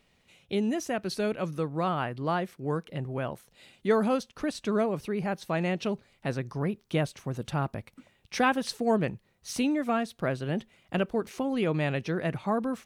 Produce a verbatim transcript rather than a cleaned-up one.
In this episode of The Ride, Life, Work, and Wealth, your host, Chris Durow of Three Hats Financial, has a great guest for the topic. Travis Foreman, Senior Vice President and a Portfolio Manager at Harbor